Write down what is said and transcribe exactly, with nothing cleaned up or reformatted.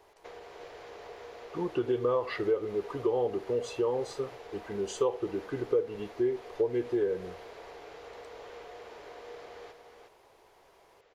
Toute démarche vers une plus grande conscience est une sorte de culpabilité prométhéenne.